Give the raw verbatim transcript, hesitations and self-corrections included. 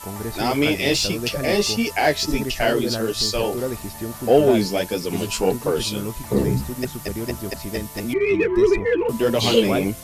I mean, and she and she actually carries herself always like as a mature person. You're the hunting.